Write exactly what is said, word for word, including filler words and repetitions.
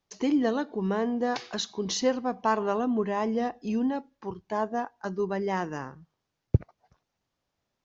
Al castell de la Comanda es conserva part de la muralla i una portada adovellada.